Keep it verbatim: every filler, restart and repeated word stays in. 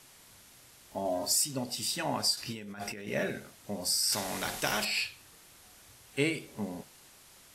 en s'identifiant à ce qui est matériel, on s'en attache et on,